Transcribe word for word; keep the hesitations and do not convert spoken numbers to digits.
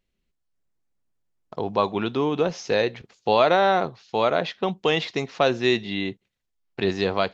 O bagulho do, do assédio. Fora, fora as campanhas que tem que fazer de preservativo